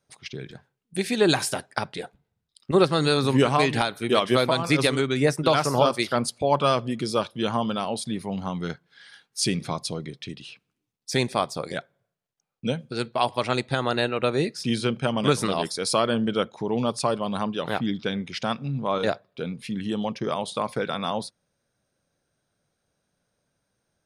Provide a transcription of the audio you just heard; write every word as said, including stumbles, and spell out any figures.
aufgestellt, ja. Wie viele Laster habt ihr? Nur, dass man so ein wir Bild haben, hat. Ja, weil man sieht also ja Möbel Jessen doch Laster, schon häufig. Transporter, wie gesagt, wir haben in der Auslieferung haben wir zehn Fahrzeuge tätig. Zehn Fahrzeuge? Ja. Ne? Die sind auch wahrscheinlich permanent unterwegs? Die sind permanent Müssen unterwegs. Auch. Es sei denn, mit der Corona-Zeit waren, haben die auch ja. viel dann gestanden, weil ja. dann fiel hier Monteur aus, da fällt einer aus.